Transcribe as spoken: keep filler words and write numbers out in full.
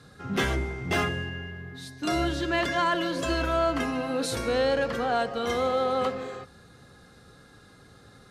Στους μεγάλους δρόμους περπατώ